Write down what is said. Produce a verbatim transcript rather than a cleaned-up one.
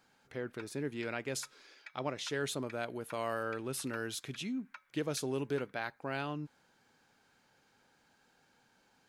prepared for this interview. And I guess I want to share some of that with our listeners. Could you give us a little bit of background?